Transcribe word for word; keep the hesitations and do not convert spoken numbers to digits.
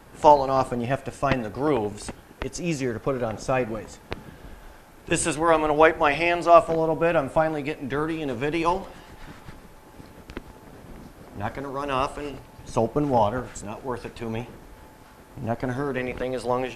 fallen off and you have to find the grooves, it's easier to put it on sideways. This is where I'm going to wipe my hands off a little bit. I'm finally getting dirty in a video. I'm not going to run off in soap and water. It's not worth it to me. I'm not going to hurt anything as long as